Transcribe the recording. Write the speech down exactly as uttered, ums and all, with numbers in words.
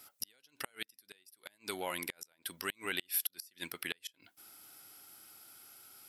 The urgent priority today is to end the war in Gaza and to bring relief to the civilian population.